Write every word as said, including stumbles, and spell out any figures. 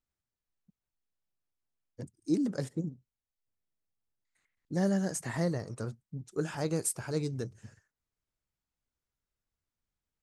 ايه اللي ب ألفين؟ لا لا لا، استحالة، انت بتقول حاجة استحالة جدا.